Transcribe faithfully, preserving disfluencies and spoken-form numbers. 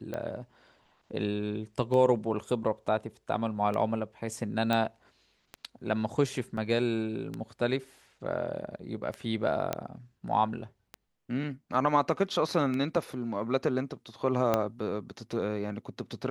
ال- التجارب والخبرة بتاعتي في التعامل مع العملاء، بحيث ان انا لما اخش في مجال مختلف آه، يبقى فيه بقى معاملة. امم انا ما اعتقدش اصلا ان انت في المقابلات اللي انت بتدخلها ب... بتت... يعني كنت